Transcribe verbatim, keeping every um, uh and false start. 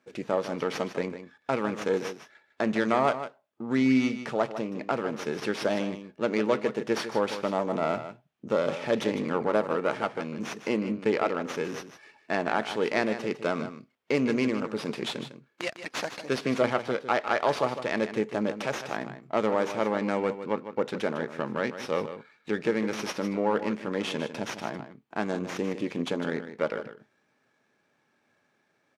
fifty thousand or something utterances, and you're not recollecting utterances. You're saying, let me look at the discourse phenomena, the hedging or whatever that happens in the utterances, and actually annotate them in the meaning representation. Yeah, exactly. This means I have to. I, I also have to annotate them at test time. Otherwise, how do I know what, what, what to generate from, right? So you're giving the system more information at test time, and then seeing if you can generate better.